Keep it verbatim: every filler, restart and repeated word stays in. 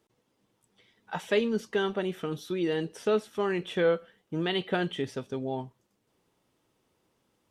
A famous company from Sweden sells furniture in many countries of the world.